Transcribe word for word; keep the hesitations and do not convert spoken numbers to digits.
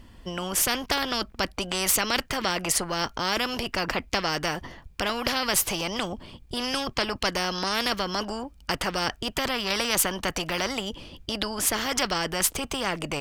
ನ್ನು ಸಂತಾನೋತ್ಪತ್ತಿಗೆ ಸಮರ್ಥವಾಗಿಸುವ ಆರಂಭಿಕ ಘಟ್ಟವಾದ ಪ್ರೌಢಾವಸ್ಥೆಯನ್ನು ಇನ್ನೂ ತಲುಪದ ಮಾನವ ಮಗು ಅಥವಾ ಇತರ ಎಳೆಯ ಸಂತತಿಗಳಲ್ಲಿ ಇದು ಸಹಜವಾದ ಸ್ಥಿತಿಯಾಗಿದೆ.